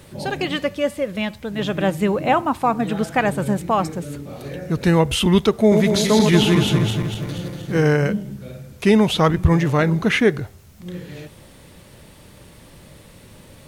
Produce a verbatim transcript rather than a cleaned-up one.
O senhor acredita que esse evento Planeja Brasil é uma forma de buscar essas respostas? Eu tenho absoluta convicção disso. É, quem não sabe para onde vai nunca chega.